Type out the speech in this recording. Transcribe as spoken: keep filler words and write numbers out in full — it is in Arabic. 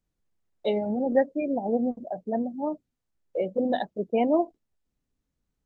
آه، منى زكي اللي عجبني في افلامها آه، فيلم افريكانو.